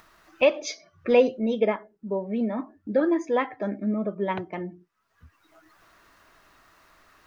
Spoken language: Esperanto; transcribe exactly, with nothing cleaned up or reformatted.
Eĉ plej nigra bovino donas lakton nur blankan.